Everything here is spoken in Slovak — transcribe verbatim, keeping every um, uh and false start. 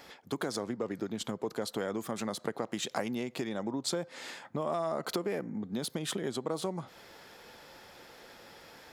dokázal vybaviť do dnešného podcastu. Ja dúfam, že nás prekvapíš aj niekedy na budúce. No a kto vie, dnes sme išli aj s obrazom?